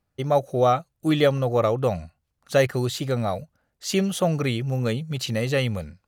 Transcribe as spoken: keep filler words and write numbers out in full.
मावख'आ उइलियामनगरआव दं, जायखौ सिगाङाव सिमसंग्रि मुङै मिथिनाय जायोमोन।